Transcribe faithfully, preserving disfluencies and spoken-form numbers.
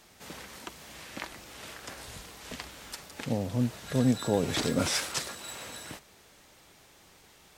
もう本当に抗議しています。